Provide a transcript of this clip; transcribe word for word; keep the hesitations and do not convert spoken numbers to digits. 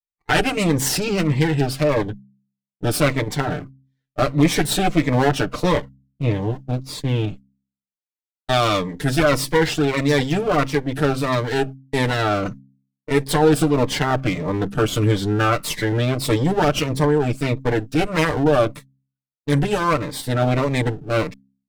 I didn't even see him hit his head the second time. Uh, we should see if we can watch a clip. You know, let's see. Um, cause yeah, especially, and yeah, you watch it because, um, it, it, uh, it's always a little choppy on the person who's not streaming it, so you watch it and tell me what you think, but it did not look, and be honest, you know, we don't need to, uh,